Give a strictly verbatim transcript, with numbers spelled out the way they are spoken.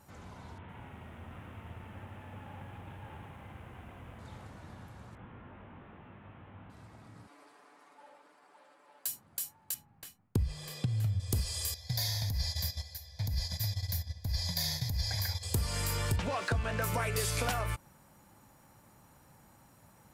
Welcome in the Writers Club.